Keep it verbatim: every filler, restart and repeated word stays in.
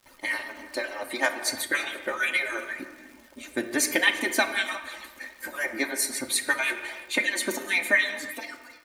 And uh, if you haven't subscribed already or you've been disconnected somehow, go ahead and give us a subscribe. Share this with all your friends and family.